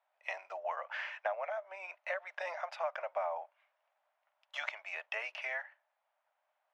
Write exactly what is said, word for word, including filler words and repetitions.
in the world. Now, when I mean everything, I'm talking about you can be a daycare,